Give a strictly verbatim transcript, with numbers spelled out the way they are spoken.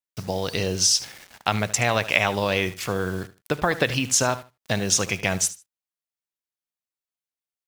is a metallic alloy for the part that heats up and is like against